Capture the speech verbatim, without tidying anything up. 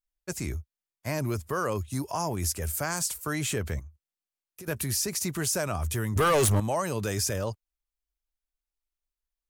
with you. And with Burrow, you always get fast, free shipping. Get up to sixty percent off during Burrow's Memorial Day sale